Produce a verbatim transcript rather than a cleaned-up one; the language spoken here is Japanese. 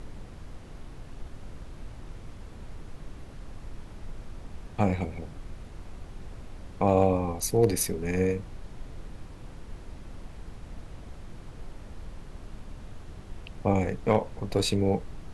はいはいはい。ああ、そうですよね。はい。あ、私も